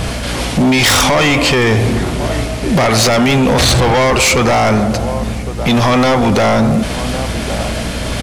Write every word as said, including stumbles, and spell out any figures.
میخ‌هایی که بر زمین استوار شدند اینها نبودند؟